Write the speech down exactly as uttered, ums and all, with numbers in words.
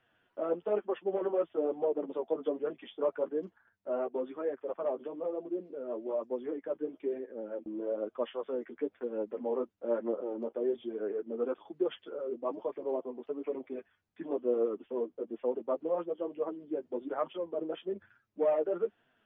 مثلا با شما معلوم است ما در مسابقات جام جهانی که اشتراک کردیم بازی‌های یک طرفه را انجام ندادیم و بازی‌هایی کردیم که کارشناسای کرکت در مورد نتایج نظریات خوب داشت. با مخاطب رو من گفته می‌کنم که تیم ما به صورت بد نمایش در جام جهانی یک بازی همچنان برنده نشدیم و در